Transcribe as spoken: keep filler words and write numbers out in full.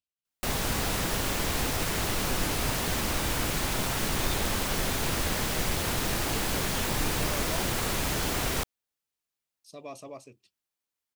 سبعة سبعة ستة.